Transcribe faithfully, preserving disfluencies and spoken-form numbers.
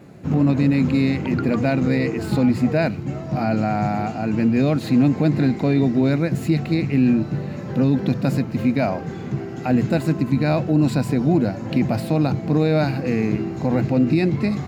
Uno tiene que tratar de solicitar a la, al vendedor, si no encuentra el código cu erre, si es que el producto está certificado. Al estar certificado, uno se asegura que pasó las pruebas eh, correspondientes